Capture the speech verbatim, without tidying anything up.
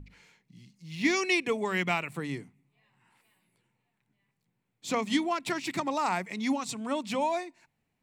You need to worry about it for you. So if you want church to come alive and you want some real joy,